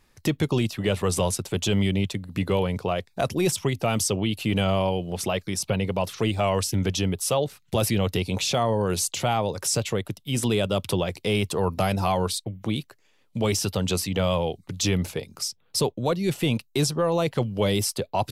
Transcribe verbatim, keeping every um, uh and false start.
Typically, to get results at the gym, you need to be going like at least three times a week, you know, most likely spending about three hours in the gym itself. Plus, you know, taking showers, travel, et cetera. It could easily add up to like eight or nine hours a week wasted on just, you know, gym things. So what do you think? Is there like a ways to